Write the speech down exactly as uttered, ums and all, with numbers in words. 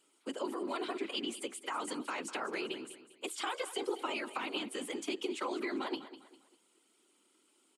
With over one hundred eighty-six thousand five-star ratings, it's time to simplify your finances and take control of your money.